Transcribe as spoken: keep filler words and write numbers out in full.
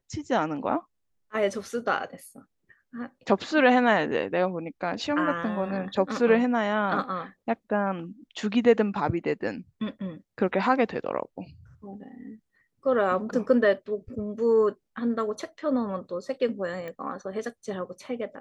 치지 않은 거야? 아예 접수도 안 했어. 아, 접수를 해놔야 돼. 내가 보니까 시험 같은 거는 아, 접수를 어, 어, 해놔야 어, 어. 약간 죽이 되든 밥이 되든 응, 응. 그렇게 하게 되더라고. 그래. 그래, 아무튼 그러니까. 근데 또 공부한다고 책 펴놓으면 또 새끼 고양이가 와서 해적질하고 책에다